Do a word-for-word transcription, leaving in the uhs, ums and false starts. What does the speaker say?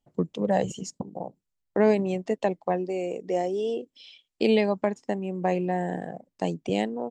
cultura y sí es como proveniente tal cual de, de ahí. Y luego aparte también baila tahitiano